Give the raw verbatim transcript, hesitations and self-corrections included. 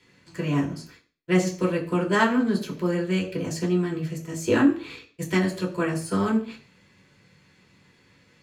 creados. Gracias por recordarnos nuestro poder de creación y manifestación que está en nuestro corazón,